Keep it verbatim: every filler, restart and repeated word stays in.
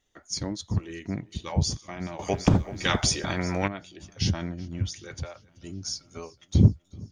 Redaktionskollegen Klaus-Rainer Rupp gab sie einen monatlich erscheinenden Newsletter "Links wirkt".